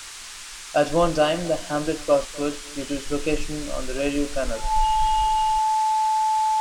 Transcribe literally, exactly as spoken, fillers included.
At one time, the hamlet prospered due to its location on the Radio Canal.